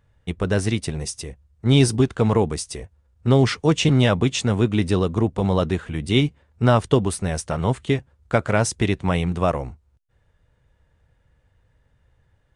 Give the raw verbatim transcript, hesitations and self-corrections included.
и подозрительности, ни избытком робости, но уж очень необычно выглядела группа молодых людей на автобусной остановке как раз перед моим двором.